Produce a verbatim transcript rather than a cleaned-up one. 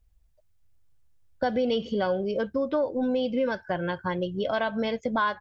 कभी नहीं खिलाऊंगी, और तू तो उम्मीद भी मत करना खाने की। और अब मेरे से बात